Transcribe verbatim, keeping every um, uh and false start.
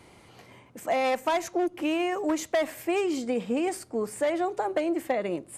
é, faz com que os perfis de risco sejam também diferentes.